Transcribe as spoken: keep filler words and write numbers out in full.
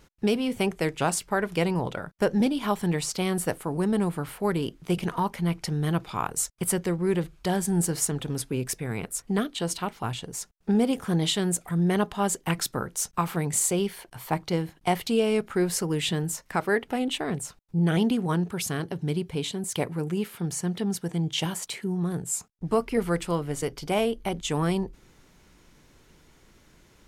Maybe you think they're just part of getting older, but Midi Health understands that for women over forty, they can all connect to menopause. It's at the root of dozens of symptoms we experience, not just hot flashes. Midi clinicians are menopause experts, offering safe, effective, F D A-approved solutions covered by insurance. ninety-one percent of Midi patients get relief from symptoms within just two months. Book your virtual visit today at Join.